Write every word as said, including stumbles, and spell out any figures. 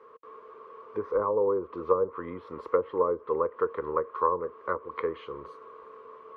This alloy is designed for use in specialized electric and electronic applications.